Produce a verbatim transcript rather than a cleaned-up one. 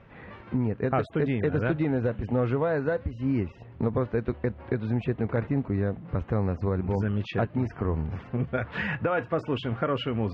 Нет, это, а, студийная, это, это да? студийная запись, но живая запись есть. Но просто эту, эту, эту замечательную картинку я поставил на свой альбом «От нескромных». Давайте послушаем хорошую музыку.